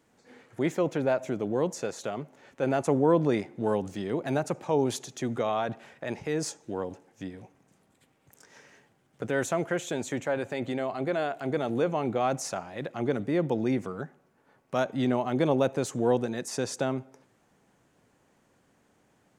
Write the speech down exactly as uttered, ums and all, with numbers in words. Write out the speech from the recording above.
If we filter that through the world system, then that's a worldly worldview, and that's opposed to God and his worldview. But there are some Christians who try to think, you know, I'm gonna I'm gonna live on God's side, I'm gonna be a believer, but you know, I'm gonna let this world and its system